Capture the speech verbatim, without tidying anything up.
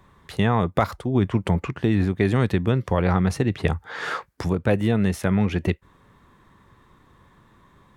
pierres partout et tout le temps. Toutes les occasions étaient bonnes pour aller ramasser des pierres. On ne pouvait pas dire nécessairement que j'étais